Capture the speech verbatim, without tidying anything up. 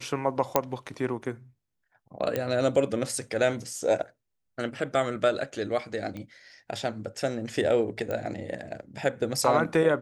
مش المطبخ واطبخ كتير وكده. آه، يعني انا برضو نفس الكلام، بس آه، انا بحب اعمل بقى الاكل لوحدي يعني، عشان بتفنن فيه قوي وكده يعني. آه، بحب مثلا. عملت ايه